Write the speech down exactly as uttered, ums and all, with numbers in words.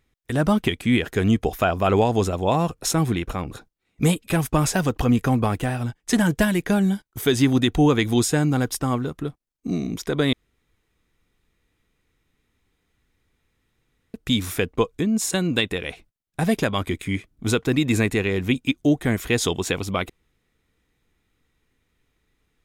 La Banque Q est reconnue pour faire valoir vos avoirs sans vous les prendre. Mais quand vous pensez à votre premier compte bancaire, tu sais, dans le temps à l'école, là, vous faisiez vos dépôts avec vos scènes dans la petite enveloppe. Là. Hum, c'était bien. Puis vous ne faites pas une scène d'intérêt. Avec la Banque Q, vous obtenez des intérêts élevés et aucun frais sur vos services bancaires.